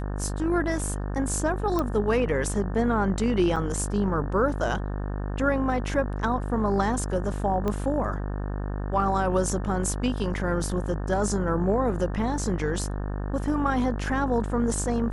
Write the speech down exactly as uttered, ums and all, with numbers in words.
stewardess, and several of the waiters had been on duty on the steamer Bertha during my trip out from Alaska the fall before. While I was upon speaking terms with a dozen or more of the passengers with whom I had traveled from the same